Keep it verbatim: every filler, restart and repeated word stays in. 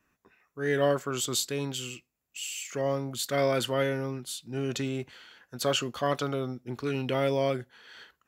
Rated R for sustained, strong, stylized violence, nudity, and sexual content, including dialogue.